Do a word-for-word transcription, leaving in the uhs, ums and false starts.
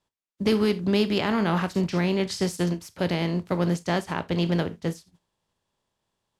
they would maybe, I don't know, have some drainage systems put in for when this does happen, even though it does